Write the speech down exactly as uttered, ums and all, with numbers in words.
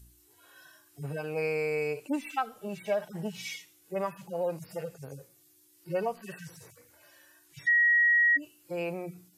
אבל אי אפשר להישאר אדיש למה שקורה בסרט הזה. זה לא צריך לספק.